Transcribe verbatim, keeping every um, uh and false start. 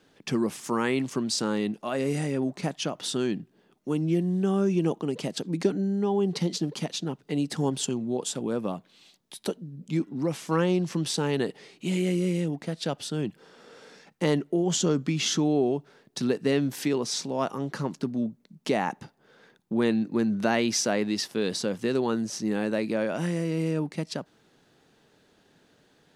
to refrain from saying, oh, yeah, yeah, yeah, we'll catch up soon. When you know you're not going to catch up, you've got no intention of catching up anytime soon whatsoever. You refrain from saying it, yeah, yeah, yeah, yeah, we'll catch up soon. And also be sure to let them feel a slight uncomfortable gap when when they say this first. So if they're the ones, you know, they go, oh, yeah, yeah, yeah, we'll catch up.